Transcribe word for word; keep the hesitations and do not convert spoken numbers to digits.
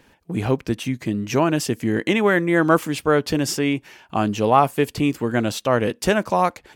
We hope that you can join us if you're anywhere near Murfreesboro, Tennessee. On July fifteenth, we're going to start at ten o'clock